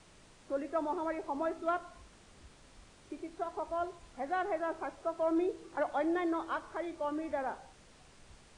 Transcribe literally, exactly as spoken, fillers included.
চলিত মহামাৰীৰ সময়ছোৱাত চিকিৎসকসকল হেজাৰ হেজাৰ স্বাস্থ্যকৰ্মী আৰু অন্যান্য আগশাৰীৰ কৰ্মীৰ দ্বাৰা